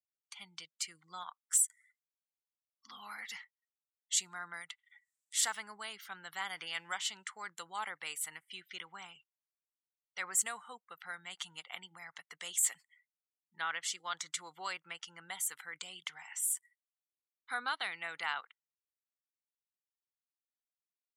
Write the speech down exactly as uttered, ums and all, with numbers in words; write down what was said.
tended-to locks. "Lord," she murmured, shoving away from the vanity and rushing toward the water basin a few feet away. There was no hope of her making it anywhere but the basin, not if she wanted to avoid making a mess of her day dress. Her mother, no doubt,